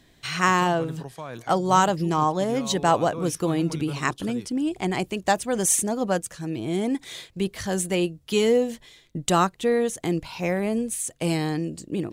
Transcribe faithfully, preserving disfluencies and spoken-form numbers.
have a lot of knowledge about what was going to be happening to me. And I think that's where the Snugglebuds come in, because they give doctors and parents and, you know,